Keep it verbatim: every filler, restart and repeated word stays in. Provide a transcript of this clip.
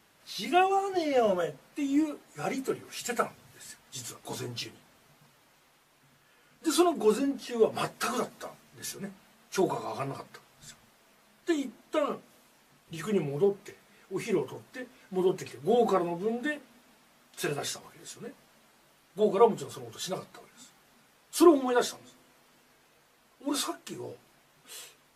違わねえよお前っていうやり取りをしてたんですよ、実は午前中に。でその午前中は全くだったんですよね。超過が上がらなかったんですよ。で一旦陸に戻ってお昼を取って戻ってきて午後からの分で連れ出したわけですよね。午後からはもちろんそのことしなかったわけです。それを思い出したんです。俺さっきを